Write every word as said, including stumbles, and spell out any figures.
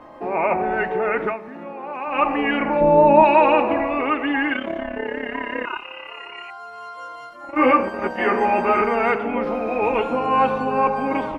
Di Robert toujours à sa poursuite.